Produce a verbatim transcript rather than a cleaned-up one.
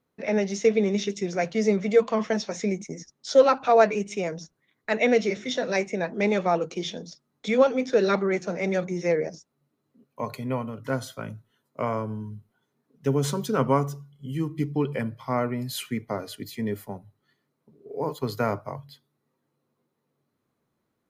energy saving initiatives like using video conference facilities, solar powered A T Ms, and energy efficient lighting at many of our locations. Do you want me to elaborate on any of these areas? Okay, no, no, that's fine. Um, there was something about you people empowering sweepers with uniform. What was that about?